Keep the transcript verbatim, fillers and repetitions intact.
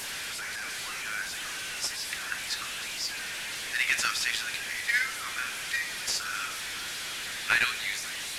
Then he gets off stage like, hey dude, I'm out of dates. Uh, I don't use